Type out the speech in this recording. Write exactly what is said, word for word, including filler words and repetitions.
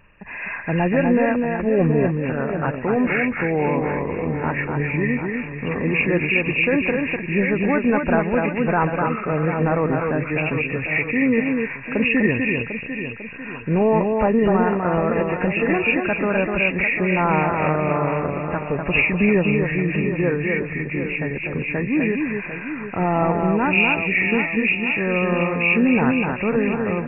Наверное, помнят о том, что наш научно-исследовательский центр ежегодно проводит в рамках международных рождественских чтений конференции. Но помимо этой конференции, которая посвящена такой повседневной жизни верующих людей в Советском Союзе, у нас еще есть семинар, который